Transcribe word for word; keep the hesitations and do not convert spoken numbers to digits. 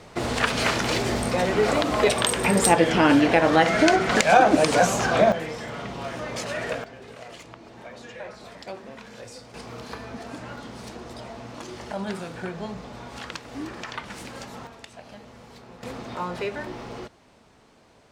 Got everything? Yeah. I was out of town. You got a life bill? Yeah, I guess. Yeah. I'll move approval. Second. All in favor?